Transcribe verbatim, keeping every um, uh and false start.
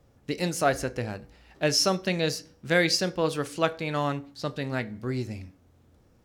the insights that they had, as something as very simple as reflecting on something like breathing.